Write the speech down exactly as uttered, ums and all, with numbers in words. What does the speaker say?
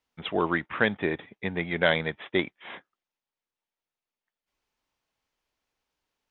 were reprinted in the United States.